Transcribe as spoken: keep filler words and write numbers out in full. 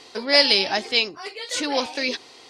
Really, I think two or three